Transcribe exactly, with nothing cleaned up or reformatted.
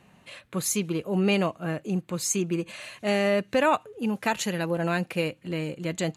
possibili o meno eh, impossibili, eh, però in un carcere lavorano anche le, gli agenti